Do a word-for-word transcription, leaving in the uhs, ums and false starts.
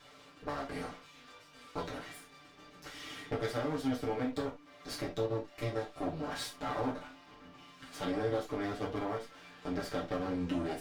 Va, tío. Otra vez. Lo que sabemos en este momento es que todo queda como hasta ahora. Salida de las comunidades autónomas han descartado endurecer